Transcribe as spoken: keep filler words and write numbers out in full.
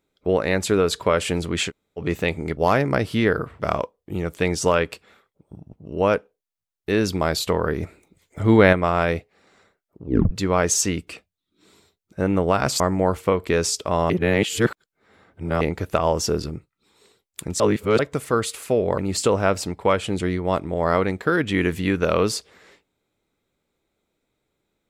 we'll answer those questions. We should we'll be thinking, why am I here? About, you know, things like, what is my story? Who am I? What do I seek? And the last are more focused on nature and Catholicism. And so if you like the first four and you still have some questions or you want more, I would encourage you to view those.